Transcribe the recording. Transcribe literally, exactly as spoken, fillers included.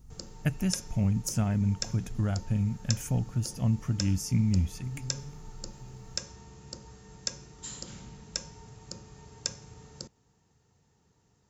At this point, Simon quit rapping and focused on producing music.